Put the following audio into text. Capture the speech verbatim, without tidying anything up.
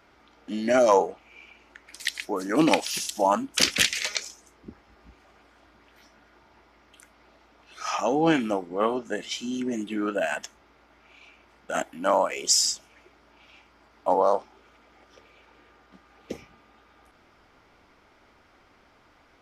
No. Well, you're no fun. How in the world did he even do that? That noise. Oh well.